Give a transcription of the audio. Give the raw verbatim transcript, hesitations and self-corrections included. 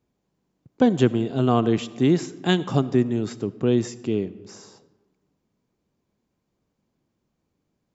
Benjamin acknowledged this and continues to praise games.